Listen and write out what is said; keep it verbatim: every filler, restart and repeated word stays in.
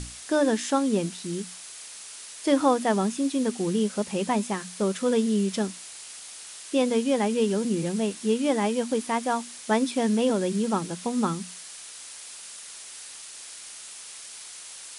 割了双眼皮。最后在王新军的鼓励和陪伴下，走出了抑郁症，变得越来越有女人味，也越来越会撒娇，完全没有了以往的锋芒。